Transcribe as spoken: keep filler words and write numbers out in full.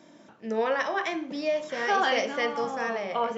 no lah what M_B_S sia it's at Sentosa leh